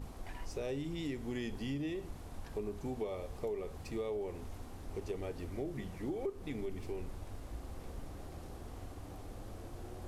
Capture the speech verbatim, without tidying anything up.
sa yi e gure diine kono Touba Kaolack Tiwawon ko jamaaji mawɗi joɗɗi ngoni toon